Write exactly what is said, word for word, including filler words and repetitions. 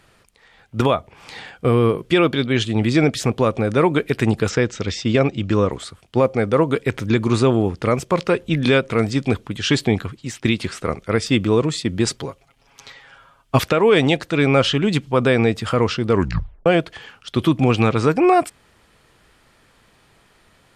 Два. Первое предупреждение. Везде написано «платная дорога». Это не касается россиян и белорусов. Платная дорога – это для грузового транспорта и для транзитных путешественников из третьих стран. Россия и Белоруссия бесплатно. А второе, некоторые наши люди, попадая на эти хорошие дороги, понимают, что тут можно разогнаться,